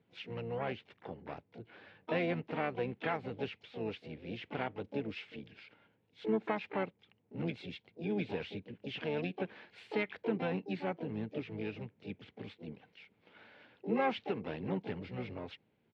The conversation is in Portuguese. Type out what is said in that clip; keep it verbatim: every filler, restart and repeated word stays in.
manuais de combate, a entrada em casa das pessoas civis para abater os filhos. Isso não faz parte, não existe. E o exército israelita segue também exatamente os mesmos tipos de procedimentos. Nós também não temos nos nossos